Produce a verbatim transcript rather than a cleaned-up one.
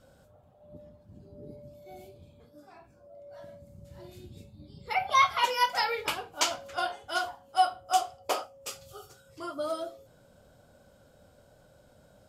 Hurry up, hurry up, hurry up. Oh, oh, oh, oh, oh, oh. Mama.